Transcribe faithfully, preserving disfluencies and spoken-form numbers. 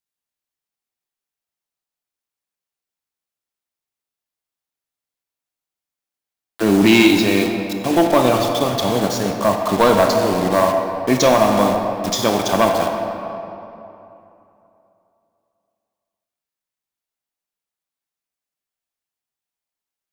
우리 이제 항공권이랑 숙소는 정해졌으니까 그거에 맞춰서 우리가 일정을 한번 구체적으로 잡아보자.